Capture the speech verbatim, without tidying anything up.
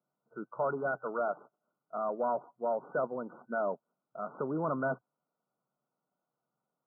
through cardiac arrest uh, while while shoveling snow. Uh, so we want to mess